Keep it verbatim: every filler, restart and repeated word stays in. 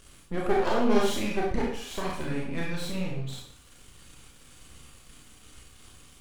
You could almost see the pitch softening in the seams.